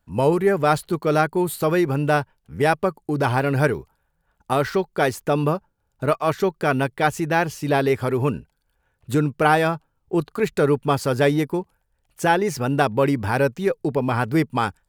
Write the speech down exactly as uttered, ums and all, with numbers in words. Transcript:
मौर्य वास्तुकलाको सबैभन्दा व्यापक उदाहरणहरू अशोकका स्तम्भ र अशोकका नक्कासीदार शिलालेखहरू हुन्, जुन प्रायः उत्कृष्ट रूपमा सजाइएको, चालिसभन्दा बढी भारतीय उपमहाद्वीपमा